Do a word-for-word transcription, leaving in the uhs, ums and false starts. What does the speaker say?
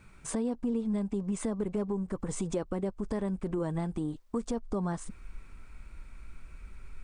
Saya pilih nanti bisa bergabung ke Persija pada putaran kedua nanti, ucap Thomas.